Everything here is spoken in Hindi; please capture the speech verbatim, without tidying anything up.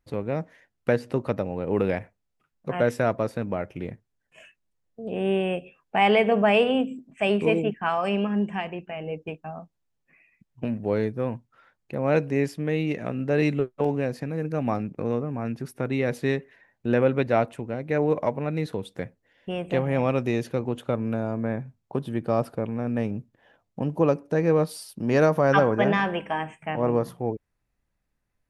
हो गया, पैसे तो खत्म हो गए, उड़ गए, तो पैसे अच्छा। आपस में बांट लिए। ये पहले तो भाई सही तो से सिखाओ, ईमानदारी पहले सिखाओ। वही तो, कि हमारे देश में ही अंदर ही लोग ऐसे ना जिनका मान वो होता है, मानसिक स्तर ही ऐसे लेवल पे जा चुका है, क्या वो अपना नहीं सोचते ये तो कि भाई है। हमारा देश का कुछ करना है, हमें कुछ विकास करना है, नहीं। उनको लगता है कि बस मेरा फायदा हो जाए अपना विकास और करना। बस हो